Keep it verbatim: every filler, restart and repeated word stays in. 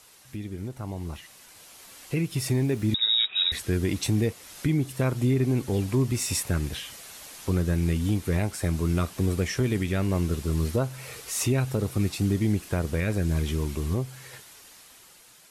birbirini tamamlar. Her ikisinin de bir ve içinde bir miktar diğerinin olduğu bir sistemdir. Bu nedenle Yin ve Yang sembolünü aklımızda şöyle bir canlandırdığımızda siyah tarafın içinde bir miktar beyaz enerji olduğunu,